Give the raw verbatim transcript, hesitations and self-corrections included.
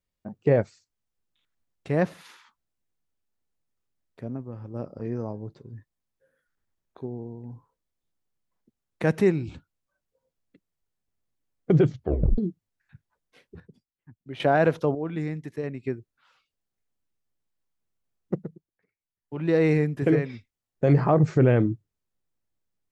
كاف. كاف. كنبة؟ لا، ايه العبوطة دي؟ كو كتل. مش عارف، طب قول لي هنت تاني كده. قول لي اي هنت تاني. تاني حرف لام.